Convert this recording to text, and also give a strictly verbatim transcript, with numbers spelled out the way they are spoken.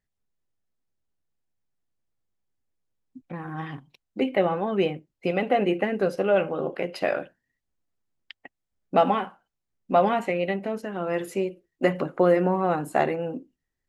Ah, viste, vamos bien. Si me entendiste entonces lo del juego, qué chévere. Vamos a, vamos a seguir entonces a ver si después podemos avanzar en,